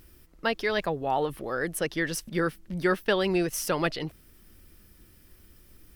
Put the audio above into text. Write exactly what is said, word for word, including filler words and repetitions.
Mike, you're like a wall of words. Like you're just, you're, you're filling me with so much information.